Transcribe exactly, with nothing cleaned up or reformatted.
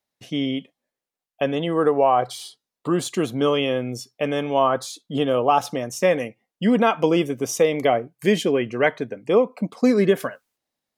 Heat, and then you were to watch Brewster's Millions, and then watch, you know, Last Man Standing, you would not believe that the same guy visually directed them. They look completely different.